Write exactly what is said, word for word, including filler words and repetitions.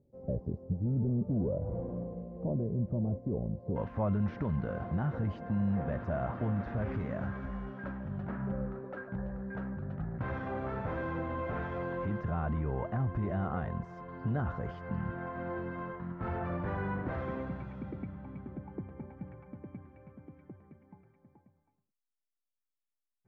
Es ist sieben Uhr. Volle Information zur vollen Stunde. Nachrichten, Wetter und Verkehr. Hitradio R P R eins. Nachrichten.